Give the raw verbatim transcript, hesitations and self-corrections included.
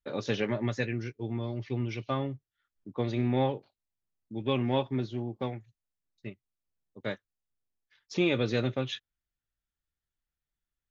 Ou seja, uma, uma série, no Ja- uma- um filme no Japão, o cãozinho morre, o dono morre, mas o cão. Sim, ok. Sim, é baseado em factos.